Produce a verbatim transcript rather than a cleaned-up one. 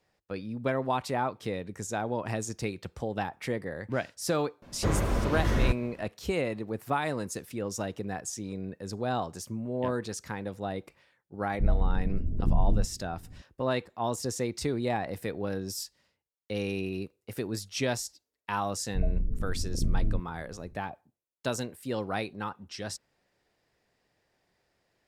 but you better watch out, kid, because I won't hesitate to pull that trigger. Right. So she's threatening a kid with violence, it feels like, in that scene as well. Just more yeah. just kind of like riding a line of all this stuff. But like, all to say too, yeah, if it was a, if it was just Allison versus Michael Myers, like that doesn't feel right. Not just